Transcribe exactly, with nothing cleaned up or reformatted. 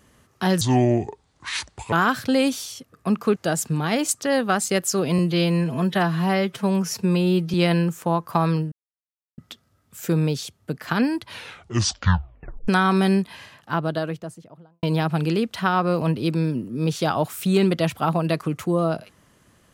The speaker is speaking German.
Also sprachlich und Kult das meiste, was jetzt so in den Unterhaltungsmedien vorkommt, für mich bekannt. Es gibt Namen, aber dadurch, dass ich auch lange in Japan gelebt habe und eben mich ja auch viel mit der Sprache und der Kultur